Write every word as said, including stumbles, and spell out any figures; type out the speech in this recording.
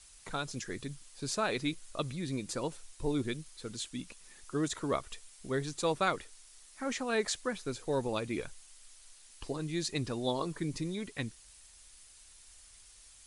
concentrated, society, abusing itself, polluted, so to speak, grows corrupt, wears itself out. How shall I express this horrible idea? Plunges into long, continued, and